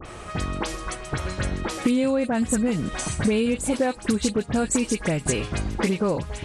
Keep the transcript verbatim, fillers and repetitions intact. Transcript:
브이오에이 방송은 매일 새벽 두 시부터 세 시까지 그리고